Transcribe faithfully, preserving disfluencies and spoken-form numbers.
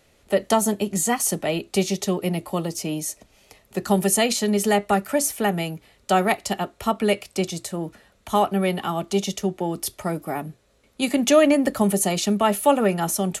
that doesn't exacerbate digital inequalities. The conversation is led by Chris Fleming, Director at Public Digital, partner in our Digital Boards programme. You can join in the conversation by following us on Twitter.